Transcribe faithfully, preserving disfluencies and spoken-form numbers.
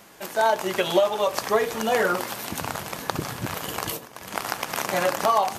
Inside so you can level up straight from there. And at the top,